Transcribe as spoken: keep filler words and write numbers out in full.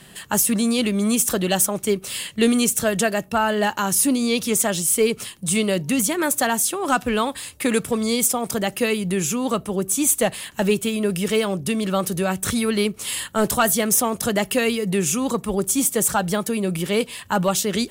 a souligné le ministre de la Santé. Le ministre Jagat Pal a souligné qu'il s'agissait d'une deuxième installation, rappelant que le premier centre d'accueil de jour pour autistes avait été inauguré en deux mille vingt-deux à Triolet. Un troisième centre d'accueil de jour pour autistes sera bientôt inauguré à Bois-Chéry